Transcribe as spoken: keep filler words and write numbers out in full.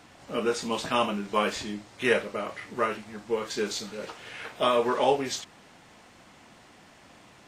Uh, that's the most common advice you get about writing your books, isn't it? Uh, we're always